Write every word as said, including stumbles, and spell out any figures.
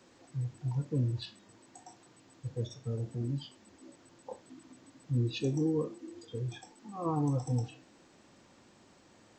Tá finish. Questa cosa finish. Finisce due, cioè, ah, non la finisce.